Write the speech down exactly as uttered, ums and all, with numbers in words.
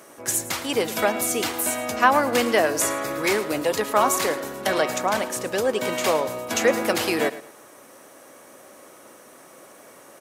Heated front seats, power windows, rear window defroster, electronic stability control, trip computer.